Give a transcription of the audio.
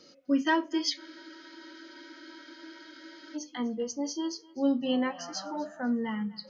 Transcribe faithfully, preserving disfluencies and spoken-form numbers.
Without this, and businesses will be inaccessible from land.